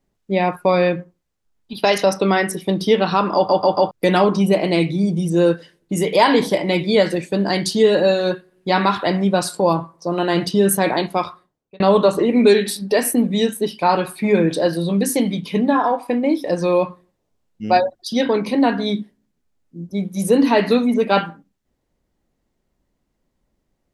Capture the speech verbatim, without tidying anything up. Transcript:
Ja, voll. Ich weiß, was du meinst. Ich finde, Tiere haben auch, auch, auch, auch genau diese Energie, diese, diese ehrliche Energie. Also ich finde, ein Tier, äh, ja, macht einem nie was vor, sondern ein Tier ist halt einfach genau das Ebenbild dessen, wie es sich gerade fühlt. Also so ein bisschen wie Kinder auch, finde ich. Also, weil Mhm. Tiere und Kinder, die, die, die sind halt so, wie sie gerade